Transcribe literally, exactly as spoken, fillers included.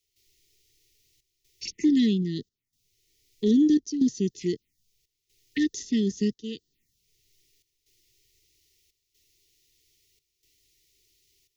室内の温度調節、暑さを避け、